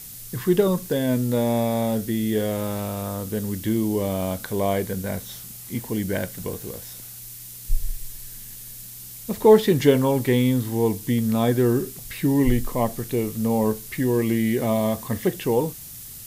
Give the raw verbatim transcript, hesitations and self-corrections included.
If we don't, then uh, the uh, then we do uh, collide, and that's equally bad for both of us. Of course, in general, games will be neither purely cooperative nor purely uh, conflictual.